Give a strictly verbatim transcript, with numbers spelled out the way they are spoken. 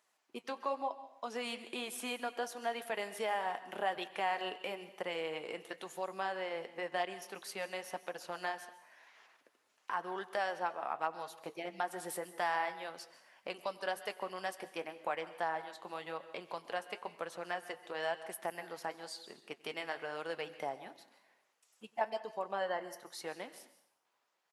¿Y tú cómo, o sea, y, y sí notas una diferencia radical entre, entre tu forma de, de dar instrucciones a personas adultas, a, a, vamos, que tienen más de sesenta años, en contraste con unas que tienen cuarenta años como yo, en contraste con personas de tu edad que están en los años, que tienen alrededor de veinte años? ¿Y cambia tu forma de dar instrucciones?